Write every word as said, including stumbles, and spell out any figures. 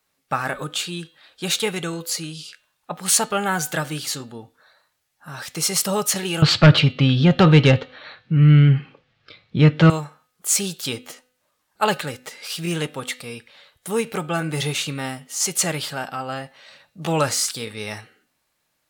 Pár očí, ještě vidoucích a pusa plná zdravých zubů. Ach, ty jsi z toho celý rozpačitý, je to vidět. Hmm, je to cítit. Ale klid, chvíli počkej. Tvůj problém vyřešíme sice rychle, ale bolestivě.